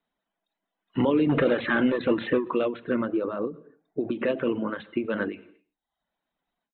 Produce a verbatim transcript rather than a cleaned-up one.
Molt interessant és el seu claustre medieval, ubicat al monestir benedictí.